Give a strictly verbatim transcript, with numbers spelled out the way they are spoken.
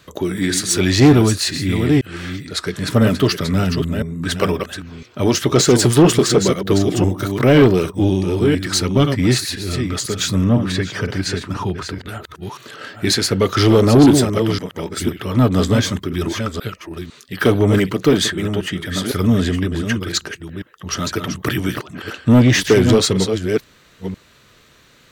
и социализировать, и, и, так сказать, несмотря на то, что она беспородная. А вот что касается взрослых собак, то, как правило, у этих собак есть достаточно много всяких отрицательных опытов. Да. Если собака жила на улице, а потом попала в приют, то она однозначно поберушка. И как бы мы ни пытались ее научить, она все равно на земле будет что-то искать, потому что она к этому привыкла. Многие считают, взял собаку